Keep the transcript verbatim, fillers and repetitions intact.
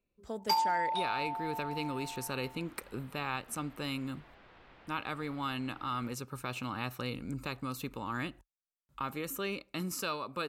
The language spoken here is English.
pulled the chart. Yeah, I agree with everything Alicia said. I think that something, not everyone um, is a professional athlete. In fact, most people aren't, obviously. And so, but